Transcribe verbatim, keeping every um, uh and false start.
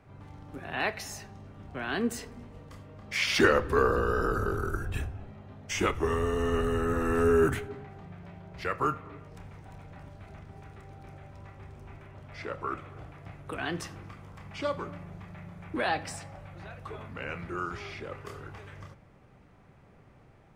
Rex? Grant? Shepard. Shepard. Shepard? Shepard. Grant? Shepard. Rex. Commander Shepard.